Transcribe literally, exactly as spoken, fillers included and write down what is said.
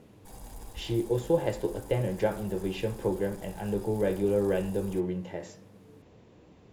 she also has to attend a drug intervention programme and undergo regular random urine tests